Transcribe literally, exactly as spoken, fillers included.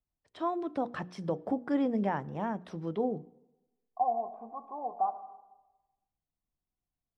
처음부터 같이 넣고 끓이는 게 아니야, 두부도? 어, 어, 두부도 나,